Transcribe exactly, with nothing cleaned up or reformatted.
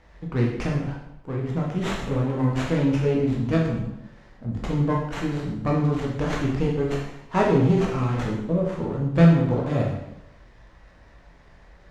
A great chamber, for it is not used to going among strange ladies and gentlemen, and the tin boxes and bundles of dusty papers had in his eyes an awful and venerable air.